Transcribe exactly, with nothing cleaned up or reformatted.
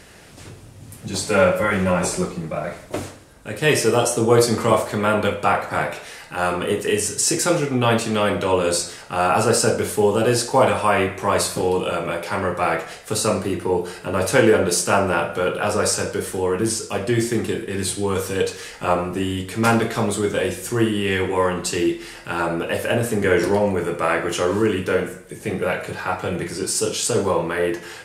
Just a very nice looking bag. Okay, so that's the Wotan Craft Commander backpack. Um, it is six hundred ninety-nine dollars. Uh, as I said before, that is quite a high price for um, a camera bag for some people, and I totally understand that, but as I said before, it is, I do think it, it is worth it. Um, the Commander comes with a three-year warranty. Um, if anything goes wrong with the bag, which I really don't think that could happen because it's such so well made,